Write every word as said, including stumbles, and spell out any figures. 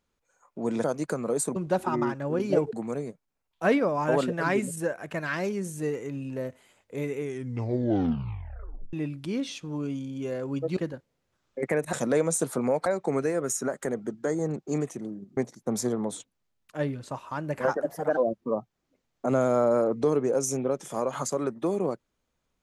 واللي دي كان رئيس دفعة معنوية و... الجمهورية. ايوه علشان عايز كان عايز ال ان هو للجيش وي... ويديه كده. كانت خلاه يمثل في المواقع كوميدية، بس لا كانت بتبين قيمة قيمة التمثيل المصري. ايوه صح عندك حق بصراحة. انا الظهر بيأذن دلوقتي، فهروح اصلي الظهر.